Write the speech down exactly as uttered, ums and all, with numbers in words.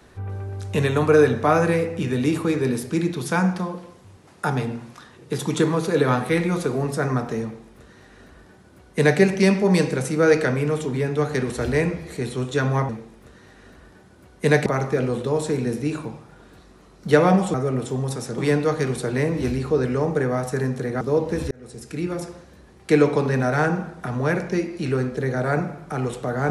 En el nombre del Padre, y del Hijo, y del Espíritu Santo. Amén. Escuchemos el Evangelio según San Mateo. En aquel tiempo, mientras iba de camino subiendo a Jerusalén, Jesús llamó a en aquella parte a los doce y les dijo: Ya vamos a los sumos sacerdotes, subiendo a Jerusalén, y el Hijo del Hombre va a ser entregado a dotes y a los escribas, que lo condenarán a muerte y lo entregarán a los paganos